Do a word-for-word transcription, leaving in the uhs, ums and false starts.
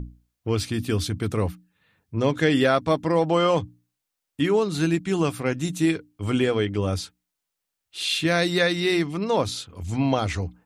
— восхитился Петров. «Ну-ка я попробую». И он залепил Афродите в левый глаз. «Ща я ей в нос вмажу»,